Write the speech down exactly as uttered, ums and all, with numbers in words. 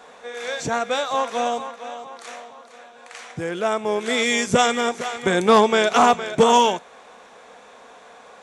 شب آقام دلمو میزنم به نام عباس.